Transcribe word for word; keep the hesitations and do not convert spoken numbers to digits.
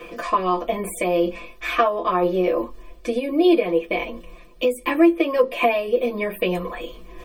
call and say, how are you? Do you need anything? Is everything okay in your family?